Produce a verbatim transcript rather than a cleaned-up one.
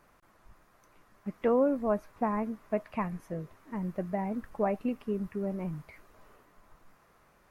A tour was planned but cancelled, and the band quietly came to an end.